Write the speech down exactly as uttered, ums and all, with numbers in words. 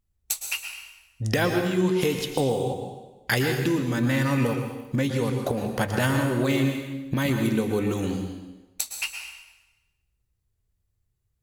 W H O aye dul ma neno lok me yot kom pa dano weng ma i wi lobo lum.